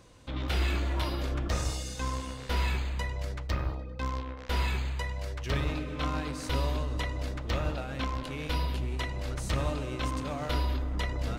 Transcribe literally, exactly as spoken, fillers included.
My soul is dark, my